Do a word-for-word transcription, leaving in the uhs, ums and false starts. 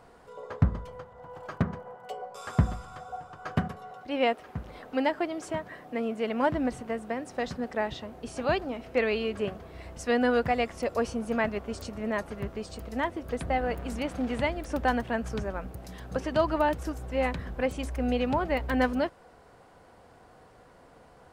Привет! Мы находимся на неделе моды Mercedes-Benz Fashion Week Russia, и сегодня, в первый ее день, свою новую коллекцию осень-зима две тысячи двенадцать — две тысячи тринадцать представила известный дизайнер Султана Французова. После долгого отсутствия в российском мире моды она вновь